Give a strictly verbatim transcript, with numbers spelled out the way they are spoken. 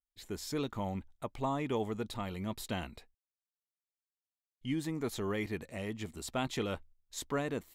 the silicone applied over the tiling upstand. Using the serrated edge of the spatula, spread a